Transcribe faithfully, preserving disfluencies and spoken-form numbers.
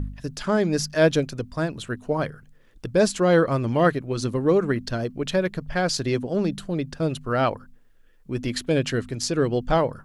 At the time this adjunct to the plant was required, the best dryer on the market was of a rotary type which had a capacity of only twenty tons per hour, with the expenditure of considerable power.